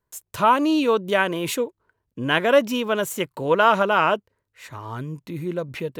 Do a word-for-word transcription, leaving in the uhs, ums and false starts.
स्थानीयोद्यानेषु नगरजीवनस्य कोलाहलात् शान्तिः लभ्यते।